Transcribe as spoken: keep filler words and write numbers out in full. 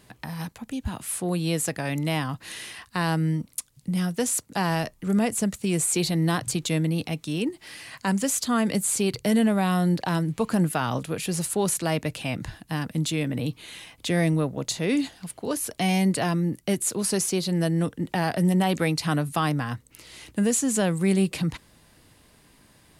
uh, probably about four years ago now. Um, Now, this uh, remote sympathy is set in Nazi Germany again. Um, this time it's set in and around um, Buchenwald, which was a forced labour camp um, in Germany during World War Two, of course, and um, it's also set in the uh, in the neighbouring town of Weimar. Now, this is a really comp-